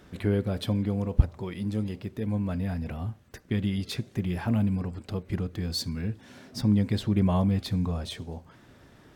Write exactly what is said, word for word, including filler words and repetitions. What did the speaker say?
교회가 정경으로 받고 인정했기 때문만이 아니라 특별히 이 책들이 하나님으로부터 비롯되었음을 성령께서 우리 마음에 증거하시고